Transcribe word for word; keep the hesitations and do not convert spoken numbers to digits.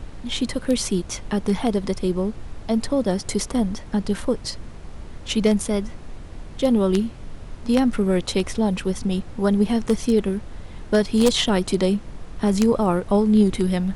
She took her seat at the head of the table and told us to stand at the foot. She then said, "Generally, the Emperor takes lunch with me when we have the theatre, but he is shy today, as you are all new to him."